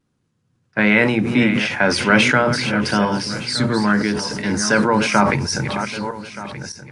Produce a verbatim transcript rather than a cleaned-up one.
Diani Beach has restaurants, hotels, supermarkets, and several shopping centers.